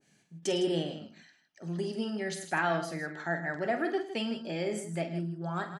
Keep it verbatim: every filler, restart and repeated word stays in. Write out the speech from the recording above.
dating, leaving your spouse or your partner, whatever the thing is that you want